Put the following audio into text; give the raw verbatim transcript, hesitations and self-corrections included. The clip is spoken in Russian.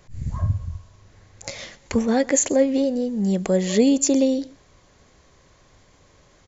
благословение небожителей